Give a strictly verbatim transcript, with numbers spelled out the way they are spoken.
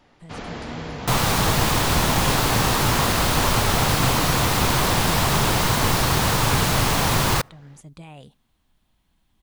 A day.